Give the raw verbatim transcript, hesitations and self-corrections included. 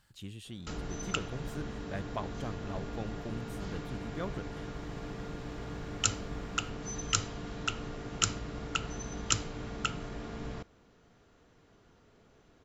其实是以这个基本工资来保障劳工工资的最低标准。